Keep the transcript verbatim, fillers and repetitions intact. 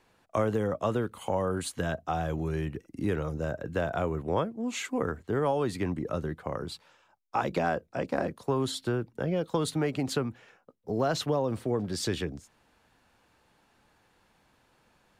Are there other cars that I would, you know, that, that I would want? Well, sure. There are always going to be other cars. I got I got close to I got close to making some less well-informed decisions.